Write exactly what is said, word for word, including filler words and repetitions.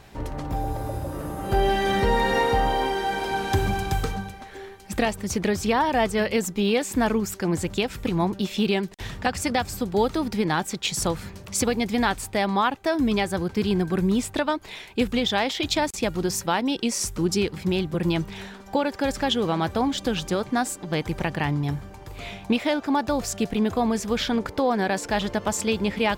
Здравствуйте, друзья! Радио эс би эс на русском языке в прямом эфире. Как всегда, в субботу в двенадцать часов. Сегодня двенадцатое марта, меня зовут Ирина Бурмистрова, и в ближайший час я буду с вами из студии в Мельбурне. Коротко расскажу вам о том, что ждет нас в этой программе. Михаил Комадовский прямиком из Вашингтона расскажет о последних реакциях